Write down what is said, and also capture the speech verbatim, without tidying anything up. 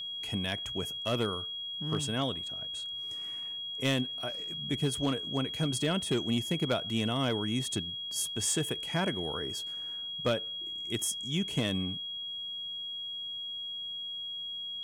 connect with other mm. personality types. And I, because when it, when it comes down to it, when you think about D and I, we're used to specific categories, but it's you can